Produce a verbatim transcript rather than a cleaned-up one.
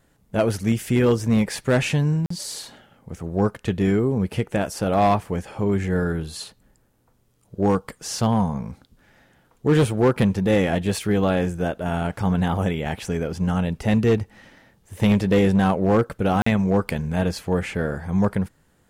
That was Lee Fields and the Expressions with Work to Do, and we kicked that set off with Hozier's Work Song. We're just working today. I just realized that uh, commonality, actually, that was not intended. The theme today is not work, but I am working, that is for sure. I'm working